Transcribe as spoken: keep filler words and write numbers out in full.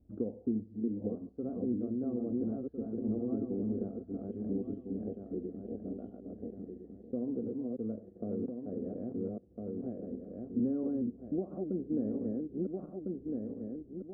got his V one. So that means I know I can access it without a touch. So I'm going to select code Now, and what happens next? What happens next?